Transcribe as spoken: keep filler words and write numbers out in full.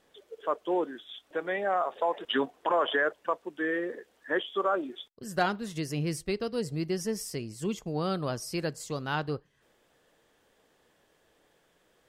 fatores, também a falta de um projeto para poder reestruturar isso. Os dados dizem respeito a dois mil e dezesseis, último ano a ser adicionado